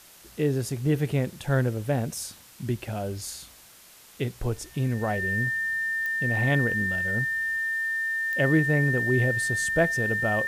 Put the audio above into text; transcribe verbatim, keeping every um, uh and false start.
is a significant turn of events because it puts in writing, in a handwritten letter, everything that we have suspected about